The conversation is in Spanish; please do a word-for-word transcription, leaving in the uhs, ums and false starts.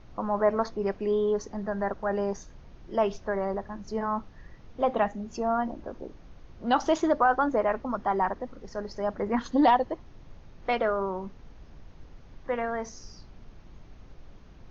como ver los videoclips, entender cuál es la historia de la canción, la transmisión. Entonces, no sé si se puede considerar como tal arte, porque solo estoy apreciando el arte, pero, pero es